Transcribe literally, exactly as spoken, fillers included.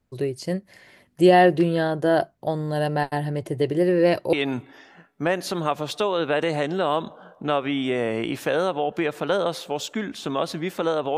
olduğu için diğer dünyada onlara merhamet edebilir ve o En mand, som har forstået, hvad det handler om, når vi øh, i fader vor beder forlad os vores skyld, som også vi forlader vores